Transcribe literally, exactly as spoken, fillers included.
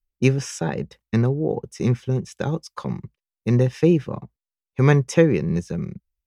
Either side in a war to influence the outcome in their favor. Humanitarianism